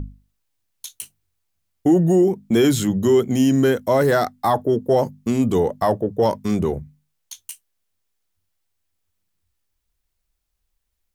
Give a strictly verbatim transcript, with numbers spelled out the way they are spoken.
Ugwu na-ezugo n'ime ọhịa akwụkwọ ndụ akwụkwọ ndụ.